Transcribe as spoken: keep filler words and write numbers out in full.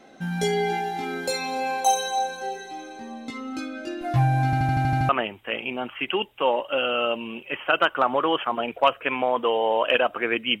Innanzitutto ehm, è stata clamorosa, ma in qualche modo era prevedibile.